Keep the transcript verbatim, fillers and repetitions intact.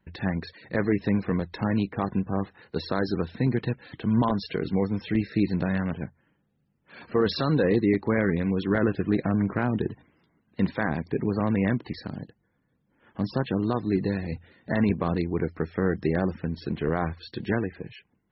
tanks, everything from a tiny cotton puff the size of a fingertip to monsters more than three feet in diameter. For a Sunday, the aquarium was relatively uncrowded. In fact, it was on the empty side. On such a lovely day, anybody would have preferred the elephants and giraffes to jellyfish.